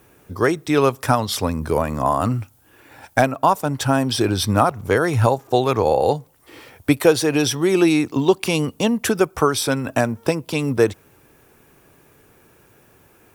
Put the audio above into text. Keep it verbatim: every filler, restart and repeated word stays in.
a great deal of counseling going on, and oftentimes it is not very helpful at all, because it is really looking into the person and thinking that